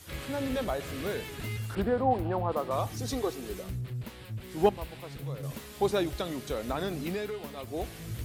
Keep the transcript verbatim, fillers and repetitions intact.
하나님의 말씀을 그대로 인용하다가 쓰신 것입니다. 두 번 반복하신 거예요. 호세아 육 장 육 절 나는 인애를 원하고